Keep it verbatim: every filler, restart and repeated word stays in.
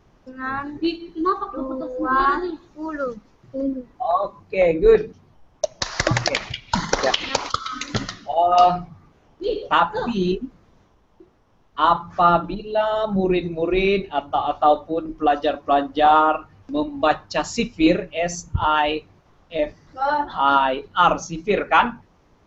dua puluh. Oke, good. Oke. Ya. Uh, tapi apabila murid-murid atau ataupun pelajar-pelajar membaca sifir, S I F I R, sifir kan,